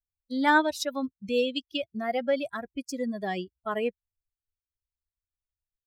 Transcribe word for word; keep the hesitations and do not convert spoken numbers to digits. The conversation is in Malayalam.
എല്ലാ വർഷവും ദേവിക്ക് നരബലി അർപ്പിച്ചിരുന്നതായി പറയപ്പെടുന്നു.